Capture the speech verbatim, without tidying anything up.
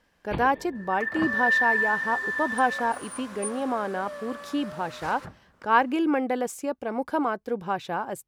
कदाचित् बाल्टी भाषायाः उपभाषा इति गण्यमाना पुर्खी भाषा कारगिल् मण्डलस्य प्रमुखमातृभाषा अस्ति।